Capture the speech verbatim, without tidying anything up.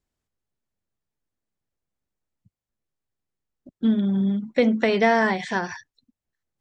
อืมเป็นไปได้ค่ะ